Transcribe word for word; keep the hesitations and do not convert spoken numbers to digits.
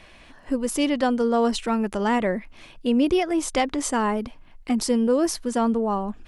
who was seated on the lowest rung of the ladder, immediately stepped aside, and soon Louis was on the wall.